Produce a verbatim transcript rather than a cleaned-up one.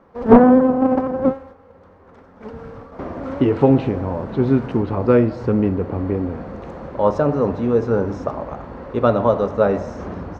野蜂群哦，就是筑巢在神明的旁边的。哦，像这种机会是很少啦，一般的话都是在